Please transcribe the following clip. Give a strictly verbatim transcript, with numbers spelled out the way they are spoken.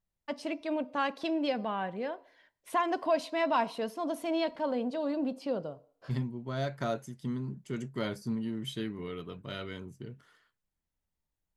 çürük yumurta kim diye bağırıyor. Sen de koşmaya başlıyorsun. O da seni yakalayınca oyun bitiyordu. Bu baya Katil Kim'in çocuk versiyonu gibi bir şey bu arada. Baya benziyor.